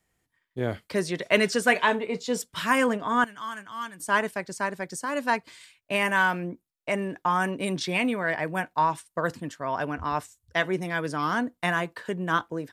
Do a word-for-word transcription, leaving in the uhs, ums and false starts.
Yeah. Cause you're, and it's just like, I'm, it's just piling on and on and on and side effect to side effect to side effect. And, um, and on, in January, I went off birth control. I went off everything I was on and I could not believe